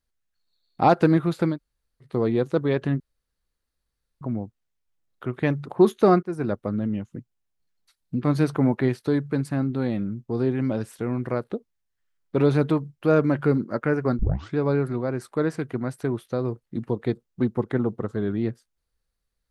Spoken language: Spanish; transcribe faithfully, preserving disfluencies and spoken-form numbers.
Ah, también justamente Puerto Vallarta, pero ya tienen como, creo que ant- justo antes de la pandemia fui. Entonces, como que estoy pensando en poder irme a distraer un rato. Pero, o sea, tú, tú me ac- acabas de contar, has ido a varios lugares. ¿Cuál es el que más te ha gustado y por qué, y por qué lo preferirías?